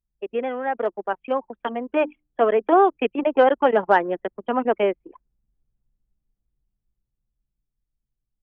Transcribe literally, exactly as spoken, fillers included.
que tienen una preocupación justamente, sobre todo, que tiene que ver con los baños. Escuchamos lo que decía.